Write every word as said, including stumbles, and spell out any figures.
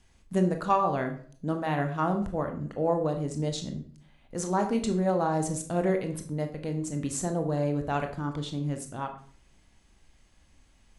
then the caller, no matter how important or what his mission, is likely to realize his utter insignificance and be sent away without accomplishing his uh,